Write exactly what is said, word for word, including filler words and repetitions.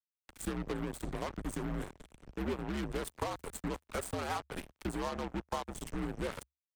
if everybody wants to buy because they want to, they want to reinvest profits. Look, that's not happening because there are no good profits to reinvest.